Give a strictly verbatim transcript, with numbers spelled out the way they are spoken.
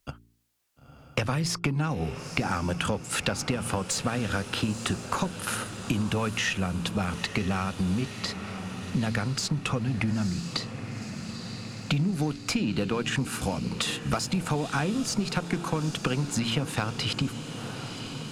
Er weiß genau, der arme Tropf, dass der V zwei Rakete Kopf in Deutschland ward geladen mit einer ganzen Tonne Dynamit. Die Nouveauté der deutschen Front, was die V eins nicht hat gekonnt, bringt sicher fertig die